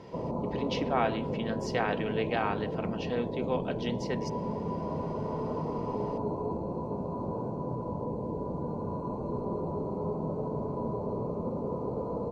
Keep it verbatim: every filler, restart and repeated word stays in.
I principali: finanziario, legale, farmaceutico, agenzia di